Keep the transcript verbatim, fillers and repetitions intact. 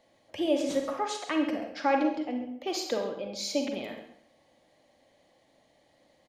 appears as a crossed anchor, trident and pistol insignia.